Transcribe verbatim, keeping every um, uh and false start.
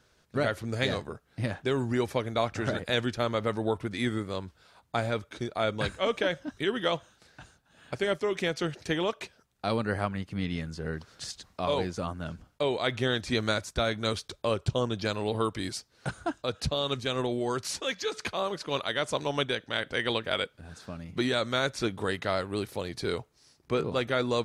the right. guy from The Hangover. Yeah. yeah. They were real fucking doctors. Right. And every time I've ever worked with either of them, I have, I'm like, okay, here we go. I think I have throat cancer. Take a look. I wonder how many comedians are just always oh. on them. Oh, I guarantee you Matt's diagnosed a ton of genital herpes. A ton of genital warts. Like, just comics going, I got something on my dick, Matt. Take a look at it. That's funny. But yeah, Matt's a great guy. Really funny, too. But, cool. like, I love